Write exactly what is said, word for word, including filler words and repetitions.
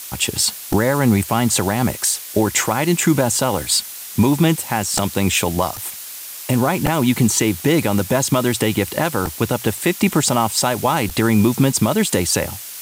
watches, rare and refined ceramics, or tried and true bestsellers, Movement has something she'll love. And right now you can save big on the best Mother's Day gift ever with up to fifty percent off site-wide during Movement's Mother's Day sale.